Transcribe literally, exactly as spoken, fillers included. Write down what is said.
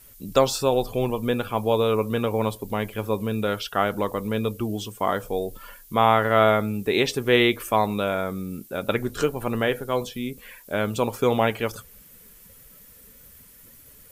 dan zal het gewoon wat minder gaan worden. Wat minder runners tot Minecraft, wat minder Skyblock, wat minder Dual Survival. Maar um, de eerste week van um, uh, dat ik weer terug ben van de meivakantie, um, zal nog veel Minecraft